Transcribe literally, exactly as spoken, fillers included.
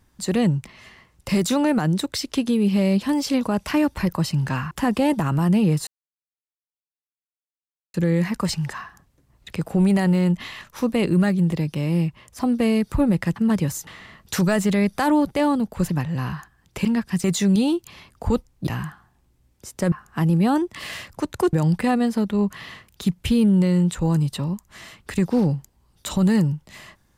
줄은 대중을 만족시키기 위해 현실과 타협할 것인가, 타겟 나만의 예술을 할 것인가, 이렇게 고민하는 후배 음악인들에게 선배 폴 맥카트니 한마디였습니다. 두 가지를 따로 떼어놓고 살지 말라. 생각하지. 대중이 곧이다. 진짜 아니면 꿋꿋 명쾌하면서도 깊이 있는 조언이죠. 그리고 저는